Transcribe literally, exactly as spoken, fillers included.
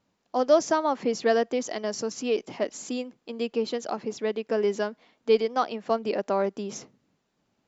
Although some of his relatives and associates had seen indications of his radicalism they did not inform the authorities